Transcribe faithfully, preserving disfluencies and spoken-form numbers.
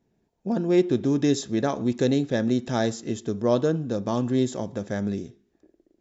One way to do this without weakening family ties is to broaden the boundaries of the family.